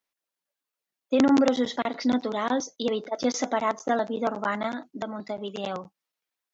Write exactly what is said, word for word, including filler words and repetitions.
Té nombrosos parcs naturals i habitatges separats de la vida urbana de Montevideo.